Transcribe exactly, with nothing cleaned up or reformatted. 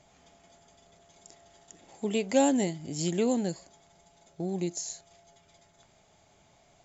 хулиганы зеленых улиц